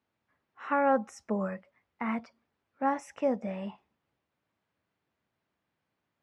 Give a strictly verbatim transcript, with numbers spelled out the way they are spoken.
Haraldsborg at Roskilde.